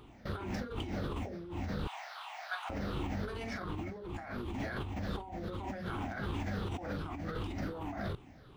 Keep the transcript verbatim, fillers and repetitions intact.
มันก็คงไม่ได้ทำร่วมกันอย่างเงี้ยก็คงจะต้องไปหาคนทำธุรกิจร่วมใหม่